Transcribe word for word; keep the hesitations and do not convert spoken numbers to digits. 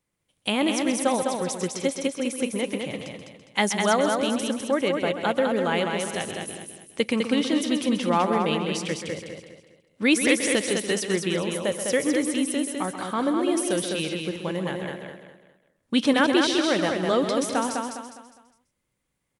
Anna's results were statistically significant, as well as being supported by other reliable studies. The conclusions we can draw remain restricted. Research such as this reveals that certain diseases are commonly associated with one another. We cannot be sure that low testosterone